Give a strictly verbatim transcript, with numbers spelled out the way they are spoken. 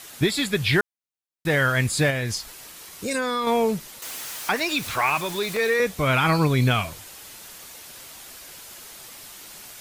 This is the jerk there and says, you know, I think he probably did it, but I don't really know.